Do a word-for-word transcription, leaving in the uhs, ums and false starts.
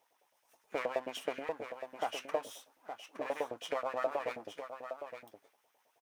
Hego hemisferioan askoz lore gutxiago dago oraindik.